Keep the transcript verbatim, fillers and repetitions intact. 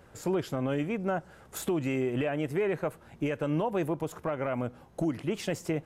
Слышно, но и видно. В студии Леонид Велихов. И это новый выпуск программы «Культ личности».